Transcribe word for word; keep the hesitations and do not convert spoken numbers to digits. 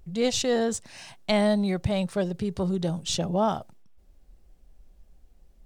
dishes, and you're paying for the people who don't show up.